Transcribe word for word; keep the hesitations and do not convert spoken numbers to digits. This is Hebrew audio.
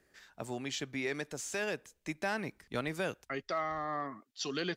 עבור מי שביים את הסרט טיטניק, יוני ורט. הייתה צוללת